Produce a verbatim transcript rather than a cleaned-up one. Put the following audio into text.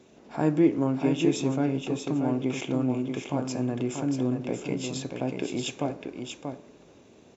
Hybrid mortgages divide a total mortgage loan into parts and a different loan package is applied to each part.